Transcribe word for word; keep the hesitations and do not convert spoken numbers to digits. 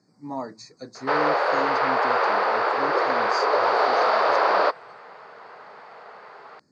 March, a jury found him guilty on three counts of official misconduct.